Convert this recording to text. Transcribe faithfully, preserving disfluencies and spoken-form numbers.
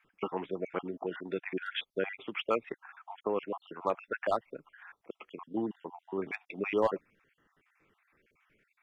vamos desenvolver um conjunto de atividades desta substância, que são as nossas matas da caça, que redundam com um elemento maior